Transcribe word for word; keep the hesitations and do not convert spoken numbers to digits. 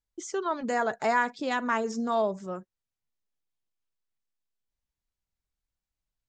E se o nome dela é a que é a mais nova?